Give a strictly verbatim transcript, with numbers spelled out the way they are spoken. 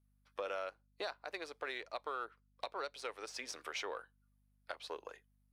But uh, yeah, I think it's a pretty upper upper episode for this season for sure. Absolutely.